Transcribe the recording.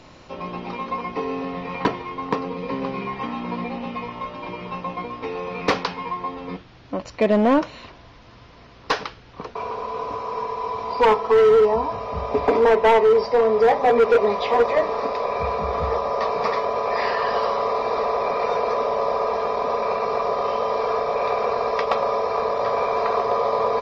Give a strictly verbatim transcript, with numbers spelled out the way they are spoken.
That's good enough. Clock radio. My battery is going dead. Let me get my charger.